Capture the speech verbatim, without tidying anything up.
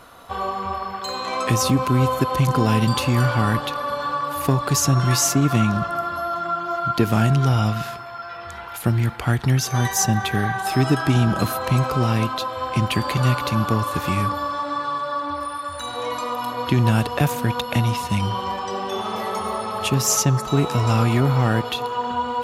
As you breathe the pink light into your heart, focus on receiving divine love from your partner's heart center through the beam of pink light interconnecting both of you. Do not effort anything. Just simply allow your heart